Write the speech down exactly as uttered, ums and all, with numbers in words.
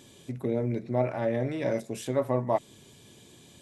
أكيد كلنا بنتمرقع يعني، هيخش لها في أربع.